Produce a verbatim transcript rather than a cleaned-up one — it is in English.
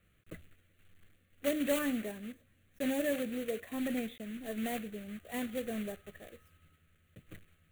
When drawing guns, Sonoda would use a combination of magazines and his own replicas.